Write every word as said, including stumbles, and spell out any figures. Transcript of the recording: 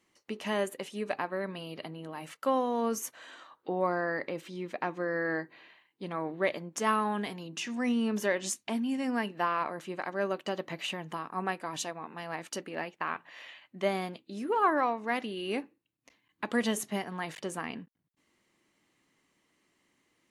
Because if you've ever made any life goals, or if you've ever, you know, written down any dreams or just anything like that, or if you've ever looked at a picture and thought, oh my gosh, I want my life to be like that, then you are already a participant in life design.